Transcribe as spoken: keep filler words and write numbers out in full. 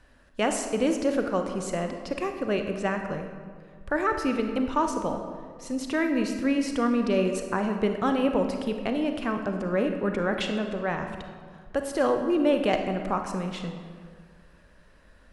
Yes, it is difficult, he said, to calculate exactly. Perhaps even impossible, since during these three stormy days I have been unable to keep any account of the rate or direction of the raft. But still, we may get an approximation.